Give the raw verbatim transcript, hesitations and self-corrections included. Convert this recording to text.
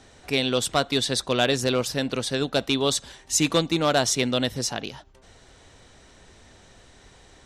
que en los patios escolares de los centros educativos sí continuará siendo necesaria.